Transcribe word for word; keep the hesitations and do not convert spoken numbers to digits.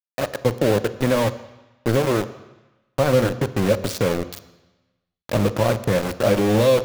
before, but, you know, there's over five hundred fifty episodes on the podcast. I love